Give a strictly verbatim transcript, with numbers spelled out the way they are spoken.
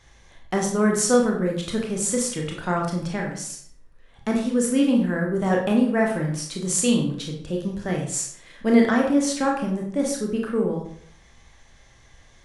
as Lord Silverbridge took his sister to Carlton Terrace, and he was leaving her without any reference to the scene which had taken place, when an idea struck him that this would be cruel.